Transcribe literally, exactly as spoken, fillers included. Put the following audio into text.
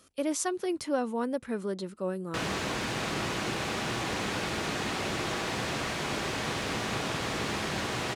It is something to have won the privilege of going on.